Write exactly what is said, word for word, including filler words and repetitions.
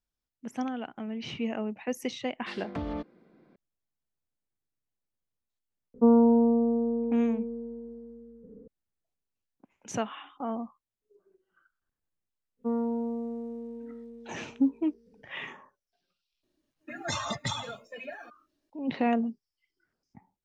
بس انا لا ماليش فيها قوي، بحس الشاي احلى. امم. صح اه. فعلا.